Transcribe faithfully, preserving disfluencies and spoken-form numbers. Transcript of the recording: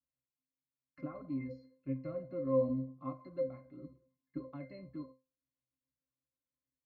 Claudius returned to Rome after the battle to attend to